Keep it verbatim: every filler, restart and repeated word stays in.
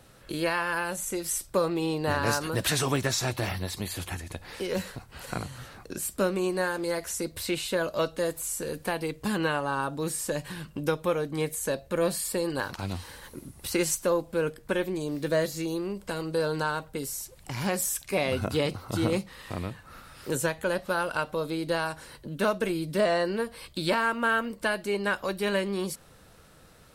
Já si vzpomínám... Ne, ne, nepřezouvejte se, to je nesmysl tady. To... Ano. Vzpomínám, jak si přišel otec tady pana Lábuse do porodnice pro syna. Ano. Přistoupil k prvním dveřím, tam byl nápis Hezké děti. Ano. Zaklepal a povídá: Dobrý den, já mám tady na oddělení